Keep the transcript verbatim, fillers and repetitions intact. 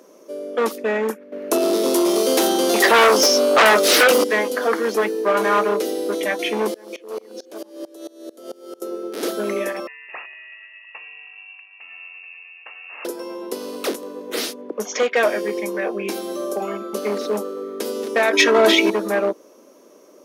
Okay. Because uh, certain bank covers like run out of protection eventually and stuff. So yeah. Let's take out everything that we want. Okay, so spatula, sheet of metal.